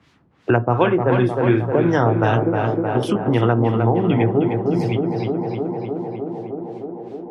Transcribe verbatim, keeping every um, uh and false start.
La parole est à Monsieur Damien Abad, pour soutenir l'amendement numéro dix-huit.